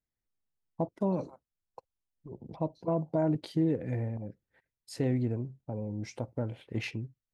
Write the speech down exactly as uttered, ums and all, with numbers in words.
Hatta hatta belki e, sevgilin, hani müstakbel eşin